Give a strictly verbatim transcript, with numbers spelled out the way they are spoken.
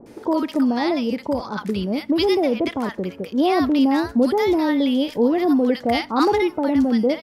கோடிக்கு மேல இருக்கும் அப்படின்னு மிகுந்த எதிர்பார்ப்பு இருக்கு. ஏன் அப்படின்னா முதல் நாள்லயே உலகம் முழுக்க அமரன் படம் வந்து